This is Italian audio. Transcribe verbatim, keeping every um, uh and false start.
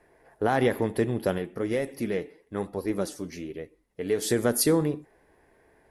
L'aria contenuta nel proiettile non poteva sfuggire, e le osservazioni